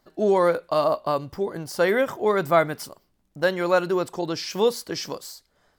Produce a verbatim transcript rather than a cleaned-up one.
or uh, important seirich, or a dvar mitzvah. Then you're allowed to do what's called a shvus to shvus.